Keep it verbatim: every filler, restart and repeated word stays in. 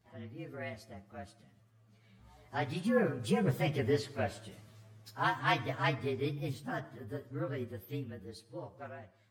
Have you ever asked that question? Uh, did you ever, did you ever think of this question? I, I, I did. It, it's not the, really the theme of this book, but I...